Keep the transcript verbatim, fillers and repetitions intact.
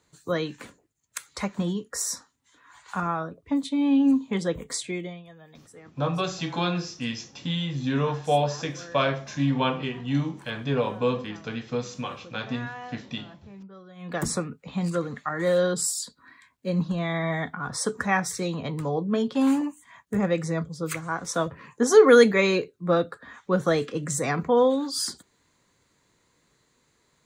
like techniques, uh, like pinching. Here's like extruding and then examples. Number sequence is T zero four six five three one eight U and date of birth is thirty-first March nineteen fifty. Uh, hand building. We've got some hand building artists in here, uh, slip casting and mold making. We have examples of that. So this is a really great book with like examples